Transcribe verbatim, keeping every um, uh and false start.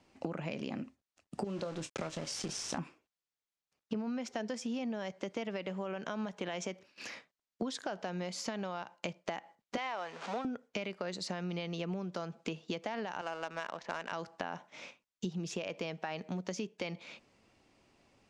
urheilijan kuntoutusprosessissa. Ja mun mielestä on tosi hienoa, että terveydenhuollon ammattilaiset uskaltaa myös sanoa, että tämä on mun erikoisosaaminen ja mun tontti ja tällä alalla mä osaan auttaa ihmisiä eteenpäin, mutta sitten